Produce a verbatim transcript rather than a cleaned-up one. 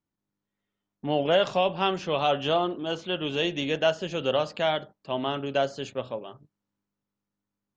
موقع خواب هم شوهرجان مثل روزای دیگه دستشو دراز کرد تا من رو دستش بخوابم.